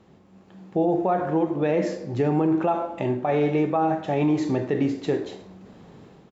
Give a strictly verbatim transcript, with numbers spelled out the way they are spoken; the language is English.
Poh Huat Road West German Club and Paya Lebar Chinese Methodist Church.